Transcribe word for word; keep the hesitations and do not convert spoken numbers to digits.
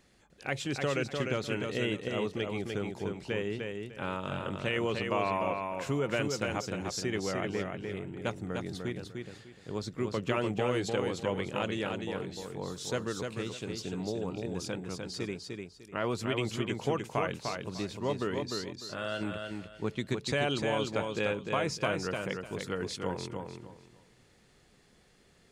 Actually started, Actually started two thousand eight. I was making I was a film called Play, Play. Uh, uh, and Play was, was about true events that happened in the city where I live, in Gothenburg, in Sweden. Sweden. It was a group of young boys that was robbing other young boys for several locations in a mall in the center of the city. I was reading through the court files of these robberies, and what you could tell was that the bystander effect was very strong.